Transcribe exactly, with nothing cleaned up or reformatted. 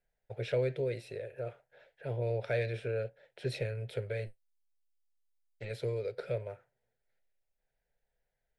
会稍微多一些，然后然后还有就是之前准备所有的课嘛。